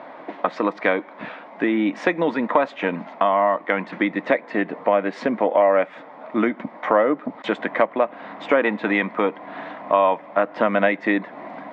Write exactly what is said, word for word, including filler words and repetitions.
oscilloscope, the signals in question are going to be detected by this simple R F loop probe, just a coupler, straight into the input of a terminated